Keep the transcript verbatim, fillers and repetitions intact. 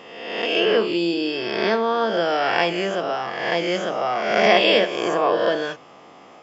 it will be ya lor the ideas about ideas about it's about openness